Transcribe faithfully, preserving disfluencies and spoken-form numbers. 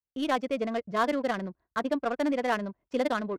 ഈ രാജ്യത്തെ ജനങ്ങൾ ജാഗരൂകരാണെന്നും അധികം പ്രവർത്തനനിരതരാണെന്നും ചിലത് കാണുമ്പോൾ